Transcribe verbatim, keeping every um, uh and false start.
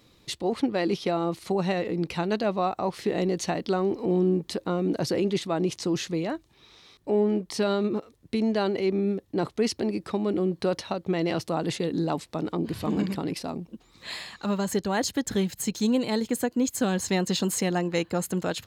gesprochen, weil ich ja vorher in Kanada war, auch für eine Zeit lang. Und ähm, also Englisch war nicht so schwer. Und ähm, bin dann eben nach Brisbane gekommen und dort hat meine australische Laufbahn angefangen, kann ich sagen. Aber was Ihr Deutsch betrifft, Sie klingen ehrlich gesagt nicht so, als wären Sie schon sehr lang weg aus dem Deutsch